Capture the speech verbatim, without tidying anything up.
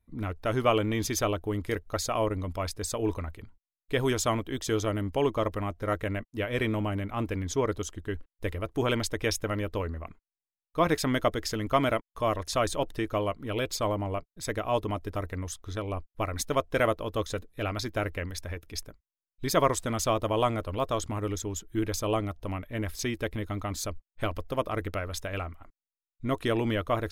näyttää hyvälle niin sisällä kuin kirkkaassa auringonpaisteessa ulkonakin. Kehuja saanut yksiosainen polykarbonaattirakenne ja erinomainen antennin suorituskyky tekevät puhelimesta kestävän ja toimivan. kahdeksan megapikselin kamera Carl Zeiss optiikalla ja L E D-salamalla sekä automaattitarkennuksella varmistavat terävät otokset elämäsi tärkeimmistä hetkistä. Lisävarusteena saatava langaton latausmahdollisuus yhdessä langattoman N F C-tekniikan kanssa helpottavat arkipäiväistä elämää. Nokia Lumia